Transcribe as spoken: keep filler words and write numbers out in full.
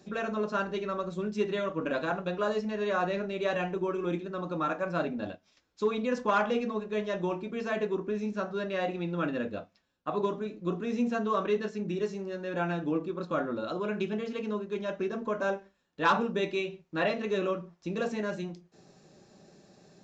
Player എന്നുള്ള സ്ഥാനത്തേക്ക് നമുക്ക് സുനിൽ ഛേത്രിയെ കൊണ്ടുവരാം. കാരണം ബംഗ്ലാദേശിനെതിരെ അദ്ദേഹം നേടിയ രണ്ട് ഗോളുകൾ ഒരിക്കലും നമുക്ക് മറക്കാൻ സാധിക്കുന്നില്ല. സോ ഇന്ത്യൻ സ്ക്വാഡിലേക്ക് നോക്കിക്കഴിഞ്ഞാൽ ഗോൾ കീപ്പേഴ്സ് ആയിട്ട് ഗുർപ്രീത് സിംഗ് സന്ധു തന്നെയായിരിക്കും ഇന്നും അണിനിരക്കുക. അപ്പൊ ഗുർപ്രീത് സിംഗ് സന്ധു, അമരീന്ദർ സിംഗ്, ധീരജ് സിംഗ് എന്നിവരാണ് ഗോൾ കീപ്പർ സ്ക്വാഡിലുള്ളത്. അതുപോലെ ഡിഫൻഡേഴ്സിലേക്ക് നോക്കിക്കഴിഞ്ഞാൽ പ്രീതം കോട്ടാൽ, രാഹുൽ ബേക്കെ, നരേന്ദ്ര ഗെഹ്ലോട്ട്, ചിംഗലസേന സിംഗ്,